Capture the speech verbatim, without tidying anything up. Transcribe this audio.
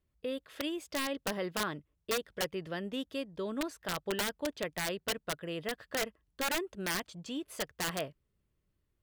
एक फ़्रीस्टाइल पहलवान एक प्रतिद्वंद्वी के दोनों स्कापुला को चटाई पर पकड़े रखकर तुरंत मैच जीत सकता है।